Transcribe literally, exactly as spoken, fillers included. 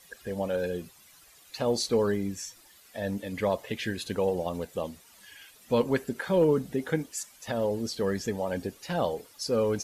They want to tell stories and, and draw pictures to go along with them. But with the code, they couldn't tell the stories they wanted to tell. So